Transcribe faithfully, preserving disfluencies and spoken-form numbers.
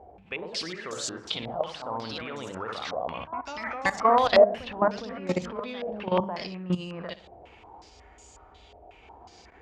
Base resources can help someone dealing with trauma. The goal is to work with you to give you the tools that you need